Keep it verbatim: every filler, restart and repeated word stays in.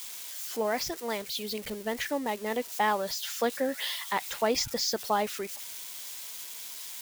Fluorescent lamps using conventional magnetic ballast flicker at twice the supply frequency.